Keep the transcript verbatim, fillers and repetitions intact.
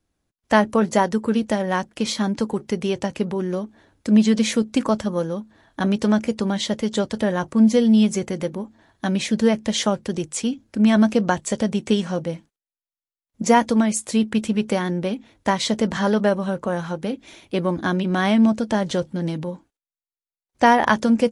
তারপর জাদুকরী তার রাগকে শান্ত করতে দিয়ে তাকে বলল, তুমি যদি সত্যি কথা বলো, আমি তোমাকে তোমার সাথে যতটা রাপুঞ্জেল নিয়ে যেতে দেব। আমি শুধু একটা শর্ত দিচ্ছি, তুমি আমাকে বাচ্চাটা দিতেই হবে। যা তোমার স্ত্রী পৃথিবীতে আনবে তার সাথে ভালো ব্যবহার করা হবে এবং আমি মায়ের মতো তার যত্ন নেব। তার আতঙ্কে